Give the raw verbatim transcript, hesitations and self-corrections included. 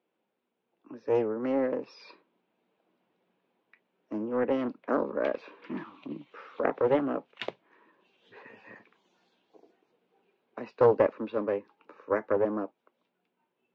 Jose Ramirez, and Yordan Alvarez. Yeah, prepper them up. I stole that from somebody. Prepper them up.